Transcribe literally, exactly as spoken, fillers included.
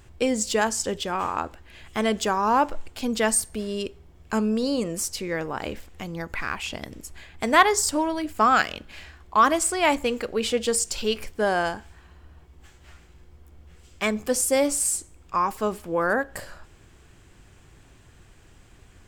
is just a job, and a job can just be a means to your life and your passions, and that is totally fine. Honestly, I think we should just take the emphasis off of work